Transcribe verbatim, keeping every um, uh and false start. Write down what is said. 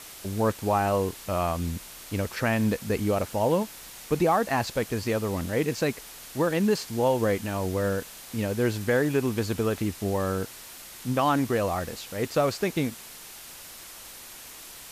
worthwhile, um, you know, trend that you ought to follow. But the art aspect is the other one, right? It's like, we're in this lull right now where, you know, there's very little visibility for non-Grail artists, right? So I was thinking,